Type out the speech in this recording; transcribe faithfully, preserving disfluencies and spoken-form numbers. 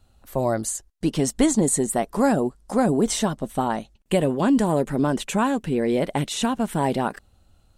forms. Because businesses that grow, grow with Shopify. Get a one dollar per month trial period at shopify dot com.